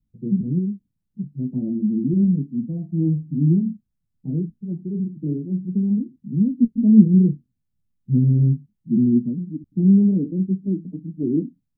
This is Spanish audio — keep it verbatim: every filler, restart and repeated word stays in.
Benjamín, para volver a explicar su familia. A ver si la quiero que le digan su nombre. No sé si está mi nombre. Eh, ¿sabes? ¿Tiene un número de cuenta? ¿Está